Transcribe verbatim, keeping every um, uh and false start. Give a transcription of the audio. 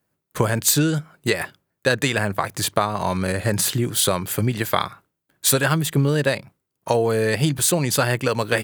På hans side, ja, der deler han faktisk bare om øh, hans liv som familiefar. Så det er ham, vi skal møde i dag. Og øh, helt personligt, så har jeg glædet mig